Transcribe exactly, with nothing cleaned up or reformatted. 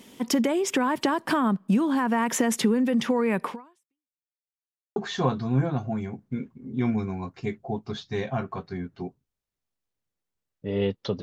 At todays drive dot com, you'll have access to inventory across. 読書はどのような本を読むのが傾向としてあるかというと、えーっと